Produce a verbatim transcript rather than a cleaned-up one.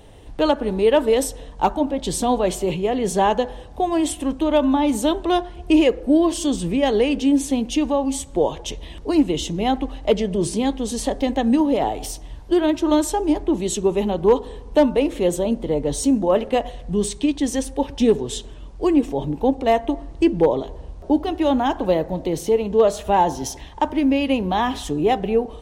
Pela primeira vez, a competição vai ser realizada com uma estrutura mais ampla e recursos via Lei de Incentivo ao Esporte. O investimento é de duzentos e setenta mil reais. Durante o lançamento, o vice-governador também fez a entrega simbólica dos kits esportivos, uniforme completo e bola. O campeonato vai acontecer em duas fases, a primeira em março e abril,